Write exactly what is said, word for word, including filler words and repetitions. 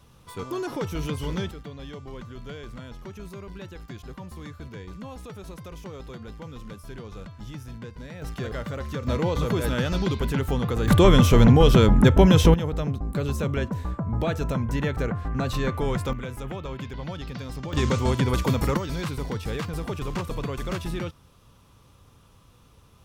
Все. Ну не хочу вже дзвонити, ото найобувати людей, знаєш. Хочу заробляти як ти, шляхом своїх ідей. Ну а з офіса старшою той, блядь, помниш, блядь, Сережа їздить, блядь, на ескі. Така характерна рожа, блядь. Знаю, я не буду по телефону казати, хто він, що він може. Я пам'ятаю, що у нього там, кажеться, блядь, батя там, директор, наче якогось там, блядь, заводу, а діти по моді, кінти на свободі, їбать твого діда в очко на природі. Ну якщо захоче, а як не захоче, то просто по дроті. Короче, Сереж...